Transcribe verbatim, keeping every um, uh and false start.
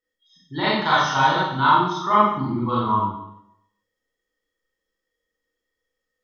Lancashire namens Crompton übernommen.